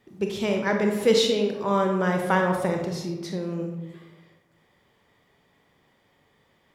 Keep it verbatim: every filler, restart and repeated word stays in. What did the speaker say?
became, I've been fishing on my Final Fantasy tune